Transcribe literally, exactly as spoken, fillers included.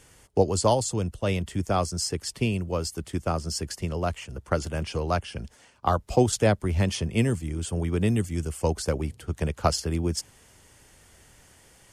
What was also in play in two thousand sixteen was the two thousand sixteen election, the presidential election. Our post-apprehension interviews, when we would interview the folks that we took into custody, would